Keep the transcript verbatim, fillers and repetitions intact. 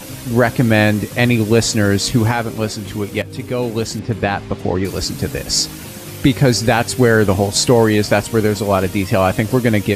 recommend any listeners who haven't listened to it yet to go listen to that before you listen to this, because that's where the whole story is. That's where there's a lot of detail. I think we're going to get